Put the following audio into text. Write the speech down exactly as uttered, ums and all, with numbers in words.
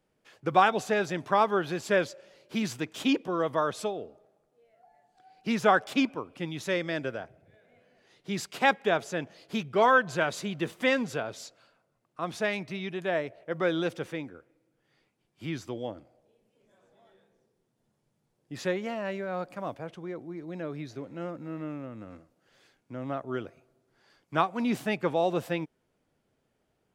The Bible says in Proverbs, it says, He's the keeper of our soul. He's our keeper. Can you say amen to that? He's kept us and He guards us. He defends us. I'm saying to you today, everybody lift a finger. He's the one. You say, yeah, you, uh, come on, Pastor, we, we, we know He's the one. No, no, no, no, no, no. No, not really. Not when you think of all the things